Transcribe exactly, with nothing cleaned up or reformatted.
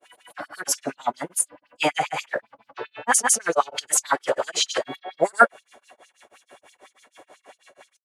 Workers' components in a header. As a result of this calculation, work